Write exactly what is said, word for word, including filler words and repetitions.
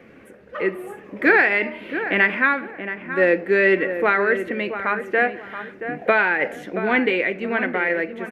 it's good, good. And I have and I have the good the flours good to make pasta, to make pasta. But, but one day I do want to buy like just